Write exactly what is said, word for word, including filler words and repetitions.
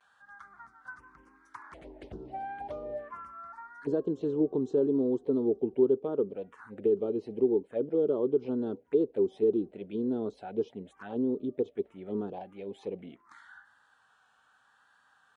Zatim se zvukom selimo u ustanovu kulture Parobrad, gdje je dvadeset drugog februara održana peta u seriji tribina o sadašnjem stanju i perspektivama radija u Srbiji.